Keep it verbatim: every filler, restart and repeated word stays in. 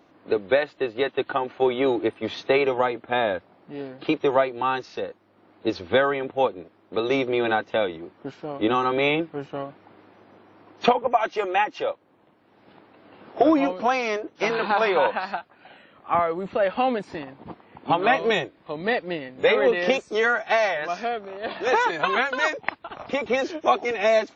The best is yet to come for you if you stay the right path. Yeah. Keep the right mindset. It's very important. Believe me when I tell you. For sure. You know what I mean? For sure. Talk about your matchup. Who are you playing in the playoffs? All right, we play Homerton. Hametman. Hametman. They will kick your ass. Listen, Hametman, kick his fucking ass